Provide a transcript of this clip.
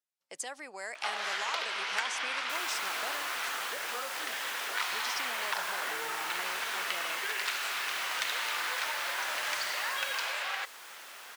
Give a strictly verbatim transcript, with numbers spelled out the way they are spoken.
It's everywhere, and the law that we passed made it worse, not better. We're just in a world of hurt right now, and I, I get it.